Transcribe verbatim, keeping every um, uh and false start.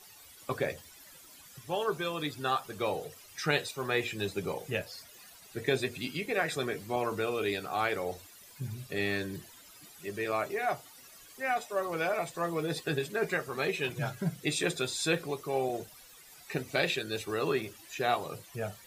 Okay. Vulnerability is not the goal. Transformation is the goal. Yes. Because if you, you can actually make vulnerability an idol, mm-hmm. and you'd be like, yeah, yeah, I struggle with that. I struggle with this. There's no transformation. Yeah. It's just a cyclical confession that's really shallow. Yeah.